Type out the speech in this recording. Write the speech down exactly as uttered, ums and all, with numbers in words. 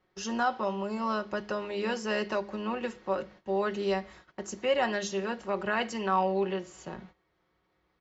Жена помыла, потом ее за это окунули в подполье, а теперь она живет в ограде на улице.